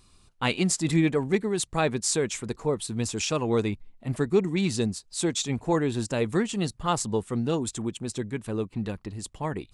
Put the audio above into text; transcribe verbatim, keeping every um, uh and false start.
I instituted a rigorous private search for the corpse of Mister Shuttleworthy, and for good reasons searched in quarters as divergent as possible from those to which Mister Goodfellow conducted his party.